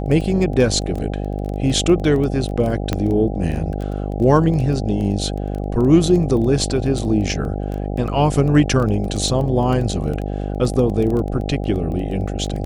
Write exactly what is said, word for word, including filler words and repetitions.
Making a desk of it, he stood there with his back to the old man, warming his knees, perusing the list at his leisure, and often returning to some lines of it as though they were particularly interesting.